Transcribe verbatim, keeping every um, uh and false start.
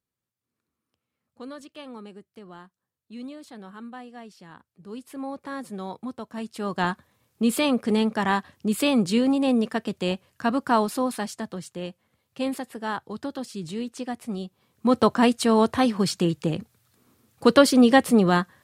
この事件をめぐっては、輸入車の販売会社ドイツモーターズの元会長がにせんきゅうねんからにせんじゅうにねんにかけて株価を操作したとして、検察がおととしじゅういちがつに元会長を逮捕していて、今年にがつには